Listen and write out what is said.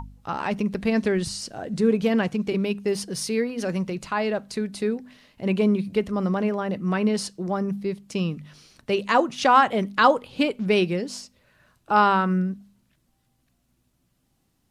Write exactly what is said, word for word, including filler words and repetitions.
Uh, I think the Panthers uh, do it again. I think they make this a series. I think they tie it up two two. And again, you can get them on the money line at minus one fifteen. They outshot and out-hit Vegas. Um,